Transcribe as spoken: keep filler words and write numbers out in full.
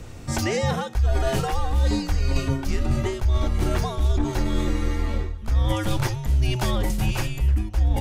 സ്നേഹക്കടലായി നീ എന്റെ മാത്രമാകുമോ? നാണം നീ മാറ്റി